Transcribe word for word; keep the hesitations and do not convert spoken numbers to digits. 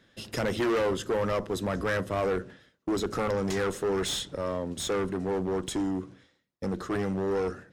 kind of heroes growing up was my grandfather, who was a colonel in the Air Force, um, served in World War Two, in the Korean War,